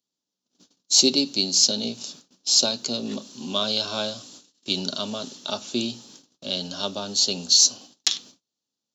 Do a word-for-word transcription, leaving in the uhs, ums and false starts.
Sidi bin Sanif, Shaikh Yahya bin Ahmad Al-Hafiz, and Harbans Singh.